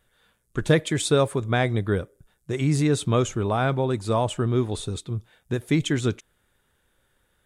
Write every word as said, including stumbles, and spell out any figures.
Protect yourself with MagnaGrip, the easiest, most reliable exhaust removal system that features a